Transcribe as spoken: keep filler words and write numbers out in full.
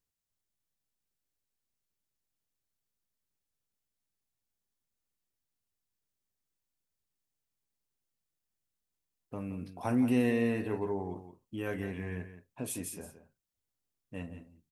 어떤 관계적으로 이야기를 할 수 있어요. 예.